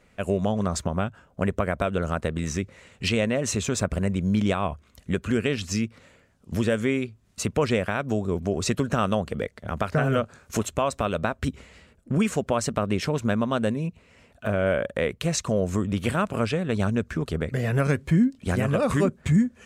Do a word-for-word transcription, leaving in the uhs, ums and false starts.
au monde en ce moment, on n'est pas capable de le rentabiliser. G N L, c'est sûr, ça prenait des milliards. Le plus riche dit, vous avez, c'est pas gérable, vos, vos, c'est tout le temps non au Québec. En partant, là, faut que tu passes par le bas. Puis oui, il faut passer par des choses, mais à un moment donné, euh, qu'est-ce qu'on veut? Des grands projets, là, il n'y en a plus au Québec. Bien, il y en aurait plus. Il y en, y en aura plus. plus.